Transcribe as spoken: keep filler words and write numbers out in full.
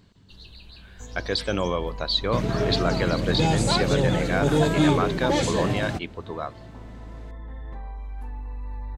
Aquesta nova votació és la que la presidència va denegar a Dinamarca, Polònia i Portugal.